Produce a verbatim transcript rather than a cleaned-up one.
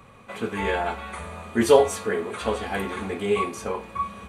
to the uh, results screen, which tells you how you did in the game. So